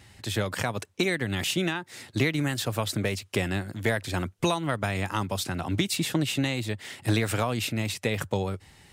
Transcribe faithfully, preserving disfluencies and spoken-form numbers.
Dus ook ga wat eerder naar China. Leer die mensen alvast een beetje kennen. Werk dus aan een plan waarbij je aanpast aan de ambities van de Chinezen. En leer vooral je Chinese tegenpolen